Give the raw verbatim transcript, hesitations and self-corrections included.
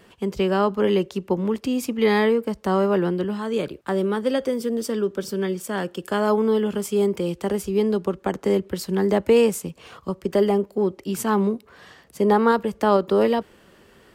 entregado por el equipo multidisciplinario que ha estado evaluándolos a diario. Además de la atención de salud personalizada que cada uno de los residentes está recibiendo por parte del personal de A P S, Hospital de Ancud y SAMU, Senama ha prestado todo el apoyo